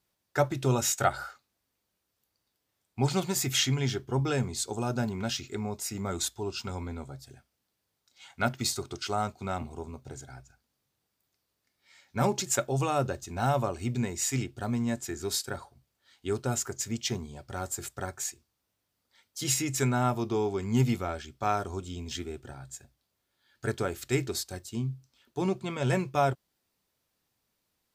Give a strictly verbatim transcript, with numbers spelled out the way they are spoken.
Kapitola Strach. Možno sme si všimli, že problémy s ovládaním našich emócií majú spoločného menovateľa. Nadpis tohto článku nám ho rovno prezrádza. Naučiť sa ovládať nával hybnej sily prameniacej zo strachu je otázka cvičení a práce v praxi. Tisíce návodov nevyváži pár hodín živej práce. Preto aj v tejto stati ponúkneme len pár